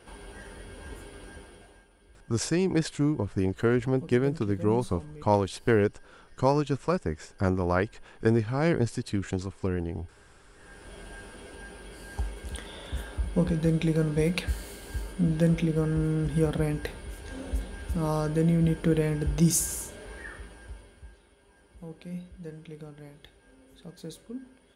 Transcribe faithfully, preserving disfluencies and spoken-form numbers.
The same is true of the encouragement given to the growth of college spirit, college athletics, and the like in the higher institutions of learning. Okay, then click on back, then click on your rent. Uh, then you need to rent this. Okay, then click on rent. Successful.